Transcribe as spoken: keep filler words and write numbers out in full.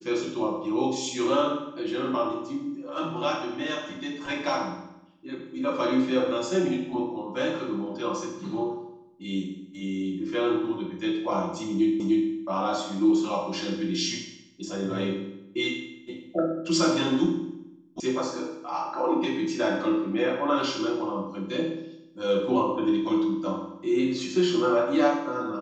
faire ce tour en pirogue sur un géant magnétique, un bras de mer qui était très calme. Il, il a fallu faire dans cinq minutes pour me convaincre de monter en cette pirogue et, et de faire un tour de peut-être quoi, dix minutes, minutes par là sur l'eau, se rapprocher un peu des chutes et s'éloigner. Et, et tout ça vient d'où? C'est parce que ah, quand on était petit à l'école primaire, on a un chemin qu'on empruntait euh, pour emprunter l'école tout le temps. Et sur ce chemin-là, il y a un